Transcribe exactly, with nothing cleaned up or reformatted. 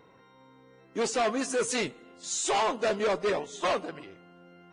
E o salmista diz assim: sonda-me, ó Deus, sonda-me.